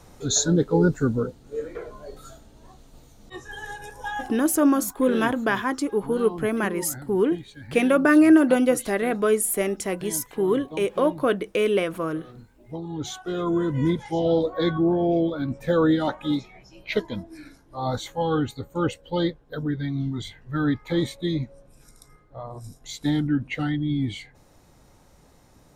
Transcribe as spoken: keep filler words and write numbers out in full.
The cynical introvert. Nosomo skul mar Bahati Uhuru Primary School, kendo bang'e nodonjo Starehe Boys Center gi skul e O kod A level. Boneless spare rib, meatball, egg roll, and teriyaki chicken. Uh, as far as the first plate, everything was very tasty. Um, standard Chinese